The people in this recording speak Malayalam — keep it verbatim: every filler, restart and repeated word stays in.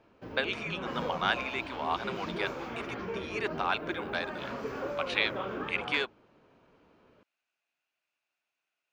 ഡൽഹിയിൽ നിന്ന് മണാലിയിലേക്ക് വാഹനം ഓടിക്കാൻ എനിക്ക് തീരെ താല്പര്യം ഉണ്ടായിരുന്നില്ല. പക്ഷേ എനിക്ക്